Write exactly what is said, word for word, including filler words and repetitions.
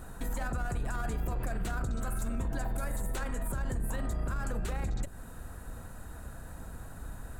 Ist ja aber die A D V kann warten, was für Midlife Crisis, deine Zahlen sind alle wack.